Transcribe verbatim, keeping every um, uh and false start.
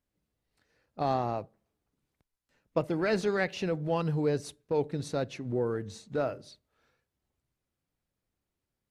Uh, but the resurrection of one who has spoken such words does.